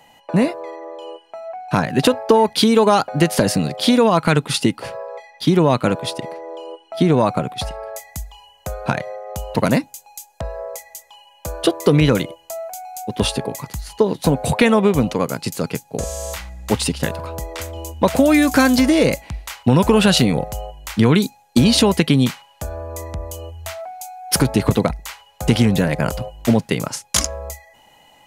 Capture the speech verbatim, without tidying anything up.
ね。はい。で、ちょっと黄色が出てたりするので、黄色は明るくしていく。黄色は明るくしていく。黄色は明るくしていく。はい。とかね。ちょっと緑落としていこうかと。すると、その苔の部分とかが実は結構落ちてきたりとか。まあ、こういう感じで、モノクロ写真をより印象的に作っていくことができるんじゃないかなと思っています。